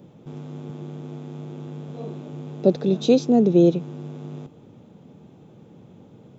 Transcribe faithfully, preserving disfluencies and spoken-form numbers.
подключись на дверь